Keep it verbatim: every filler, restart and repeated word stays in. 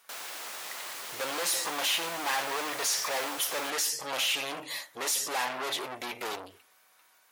The Lisp Machine Manual describes the Lisp machine Lisp language in detail.